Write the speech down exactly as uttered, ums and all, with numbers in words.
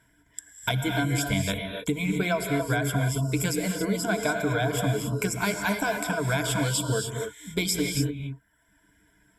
I didn't understand it. Did anybody else read rationalism? Because, and the reason I got to rationalism, because I, I thought kind of rationalists were basically